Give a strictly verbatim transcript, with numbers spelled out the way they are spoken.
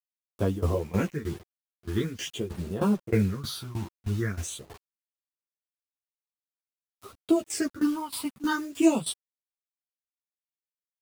та його матері він щодня приносив м'ясо. «Хто це приносить нам м'ясо?»